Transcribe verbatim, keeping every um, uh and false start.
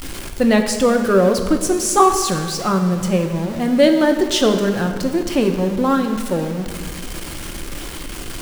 The next-door girls put some saucers on the table and then led the children up to the table blindfold.